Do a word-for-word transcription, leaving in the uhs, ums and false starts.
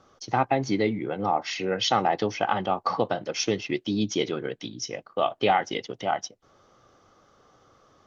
其他班级的语文老师上来都是按照课本的顺序，第一节就是第一节课，第二节就第二节。